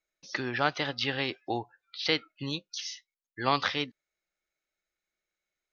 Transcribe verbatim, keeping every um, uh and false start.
que j'interdirai aux tchétniks l'entrée